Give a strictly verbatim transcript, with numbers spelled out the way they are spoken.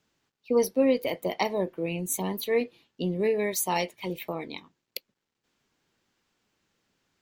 He was buried at the Evergreen Cemetery in Riverside, California.